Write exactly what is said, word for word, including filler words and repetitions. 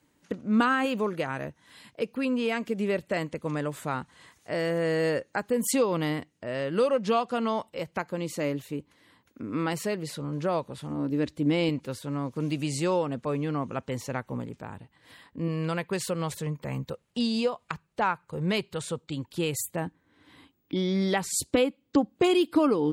mai volgare e quindi è anche divertente come lo fa. Eh, attenzione, eh, loro giocano e attaccano i selfie, ma i selfie sono un gioco, sono divertimento, sono condivisione, poi ognuno la penserà come gli pare. Non è questo il nostro intento. Io attacco e metto sotto inchiesta l'aspetto pericoloso